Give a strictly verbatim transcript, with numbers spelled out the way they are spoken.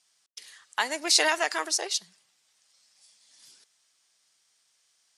I think we should have that conversation.